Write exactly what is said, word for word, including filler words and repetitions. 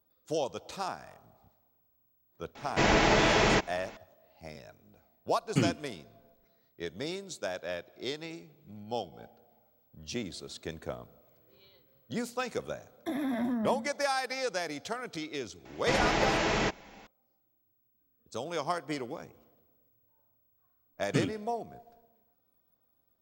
For the time, the time is at hand. What does that mean? It means that at any moment, Jesus can come. You think of that. Don't get the idea that eternity is way out there. It's only a heartbeat away. At any moment,